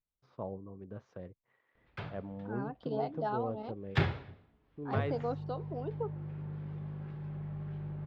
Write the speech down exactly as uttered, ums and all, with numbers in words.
Sol, o nome da série. É Ah, muito, que muito legal, boa né? também. Aí Mas você gostou muito.